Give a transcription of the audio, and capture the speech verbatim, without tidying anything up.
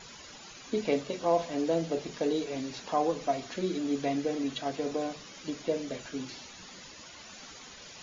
It can take off and land vertically and is powered by three independent rechargeable lithium batteries.